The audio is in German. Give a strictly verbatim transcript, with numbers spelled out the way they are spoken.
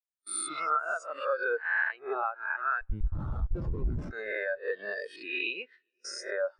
Was haben heute eingeladen? Einmal die N R G. Ja.